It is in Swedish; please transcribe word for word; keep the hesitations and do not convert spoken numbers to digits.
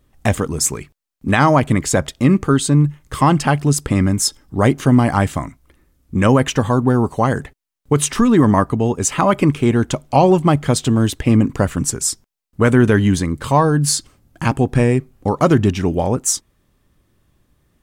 effortlessly. Now I can accept in-person, contactless payments right from my iPhone. No extra hardware required. What's truly remarkable is how I can cater to all of my customers' payment preferences, whether they're using cards, Apple Pay, or other digital wallets.